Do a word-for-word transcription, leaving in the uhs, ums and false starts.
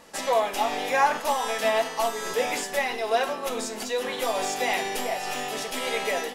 For an up, you gotta call me, man. I'll be the biggest fan you'll ever lose until we all stand. Yes, we should be together.